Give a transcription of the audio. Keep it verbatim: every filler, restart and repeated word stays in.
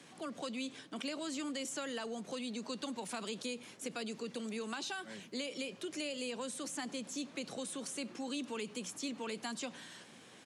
qu'on le produit. Donc l'érosion des sols, là où on produit du coton pour fabriquer, c'est pas du coton bio machin. Oui. Les, les, toutes les, les ressources synthétiques, pétro-sourcées pourries pour les textiles, pour les teintures.